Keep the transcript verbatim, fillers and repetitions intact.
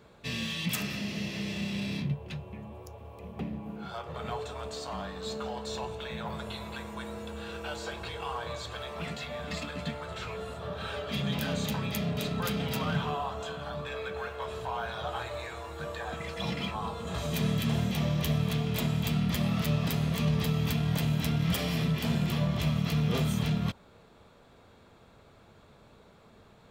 Her penultimate sighs caught softly on the kindling wind, her saintly eyes filling with tears, lifting with truth, leaving her screams, breaking my heart, and in the grip of fire I knew the death of love.